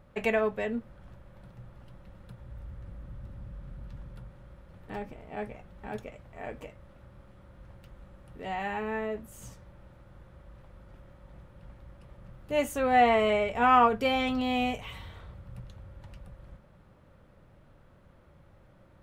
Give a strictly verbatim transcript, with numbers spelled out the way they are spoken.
Like it open. Okay, okay, okay, okay. That's... this way. Oh, dang it.